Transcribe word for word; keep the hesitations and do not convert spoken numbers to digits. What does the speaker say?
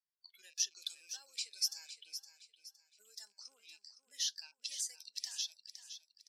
które przygotowywały się do startu. Były tam królik, myszka, piesek i ptaszek.